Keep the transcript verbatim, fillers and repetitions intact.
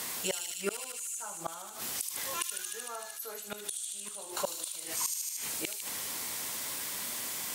Ja sama przeżyła coś, no cicho, kocie.